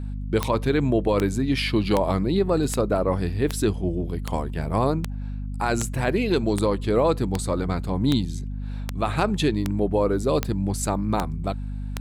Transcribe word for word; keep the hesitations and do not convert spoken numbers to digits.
به خاطر مبارزه شجاعانه والسا در راه حفظ حقوق کارگران از طریق مذاکرات مسالمت‌آمیز و همچنین مبارزات مصمم و